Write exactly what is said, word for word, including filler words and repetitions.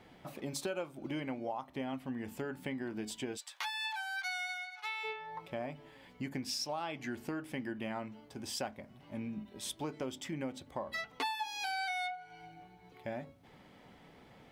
Instead of doing a walk down from your third finger that's just, okay, you can slide your third finger down to the second and split those two notes apart. Okay?